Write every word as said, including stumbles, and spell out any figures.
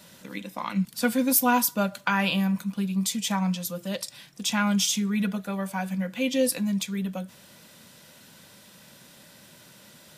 the readathon. So for this last book, I am completing two challenges with it. The challenge to read a book over five hundred pages, and then to read a book